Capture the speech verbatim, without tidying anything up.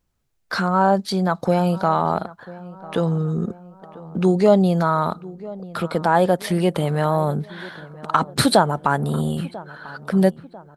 강아지나 고양이가 좀 노견이나 그렇게 나이가 들게 되면 아프잖아, 많이. 근데